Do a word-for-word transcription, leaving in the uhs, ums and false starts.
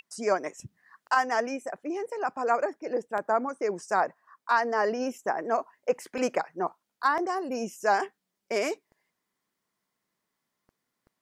acciones. Analiza. Fíjense las palabras que les tratamos de usar. Analiza, no explica, no. Analiza, ¿eh?